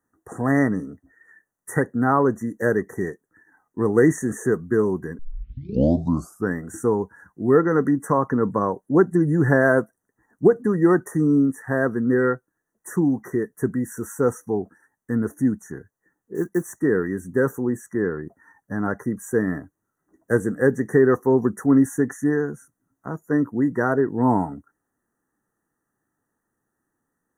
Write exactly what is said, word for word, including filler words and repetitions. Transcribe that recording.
planning, technology etiquette, relationship building, all these things. So we're going to be talking about what do you have, what do your teams have in their toolkit to be successful in the future. It, it's scary. It's definitely scary. And I keep saying, as an educator for over twenty-six years, I think we got it wrong.